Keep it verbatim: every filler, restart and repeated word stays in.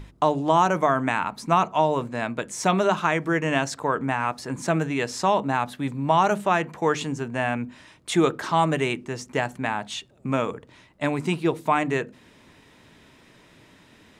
A lot of our maps, not all of them, but some of the hybrid and escort maps and some of the assault maps, we've modified portions of them to accommodate this deathmatch mode. And we think you'll find it